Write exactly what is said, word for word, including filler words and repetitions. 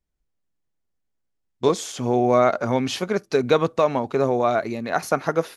بص، هو هو مش فكرة جاب الطقم او كده، هو يعني احسن حاجة